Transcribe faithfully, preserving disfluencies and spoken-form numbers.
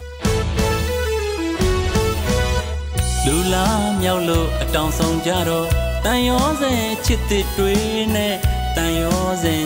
Lula miaulo a town song jaro, Tayoze chitty tree, Tayoze.